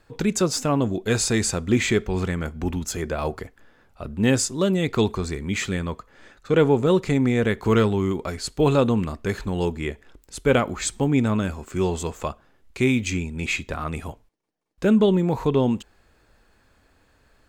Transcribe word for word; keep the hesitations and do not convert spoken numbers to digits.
tridsaťstranovú esej sa bližšie pozrieme v budúcej dávke. A dnes len niekoľko z jej myšlienok, ktoré vo veľkej miere korelujú aj s pohľadom na technológie z pera už spomínaného filozofa Keiji Nishitaniho. Ten bol mimochodom